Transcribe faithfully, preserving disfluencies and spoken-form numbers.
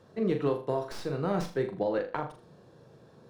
in your glove box in a nice big wallet.